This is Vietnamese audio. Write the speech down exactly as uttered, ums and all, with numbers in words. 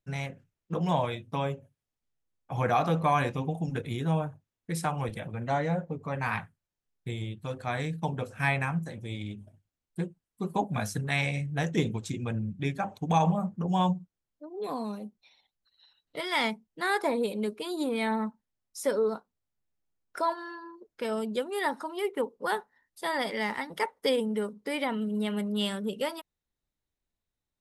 Nè, đúng rồi, tôi hồi đó tôi coi thì tôi cũng không để ý thôi. Cái xong rồi dạo gần đây á tôi coi lại thì tôi thấy không được hay lắm, tại vì cái, cái khúc mà xin e lấy tiền của chị mình đi gấp thú bông á, đúng không? Đúng rồi, đấy là nó thể hiện được cái gì à? Sự không, kiểu giống như là không giáo dục quá, sao lại là ăn cắp tiền được, tuy rằng nhà mình nghèo thì có,